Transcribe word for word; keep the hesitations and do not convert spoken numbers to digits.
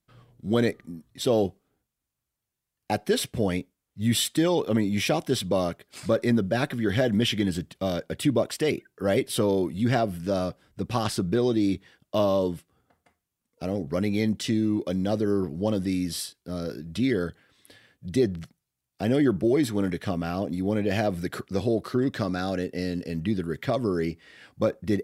when it, so at this point, you still, I mean, you shot this buck, but in the back of your head, Michigan is a, uh, a two buck state, right? So you have the, the possibility of, I don't know, running into another one of these uh, deer. Did, I know your boys wanted to come out and you wanted to have the the whole crew come out and, and, and do the recovery, but did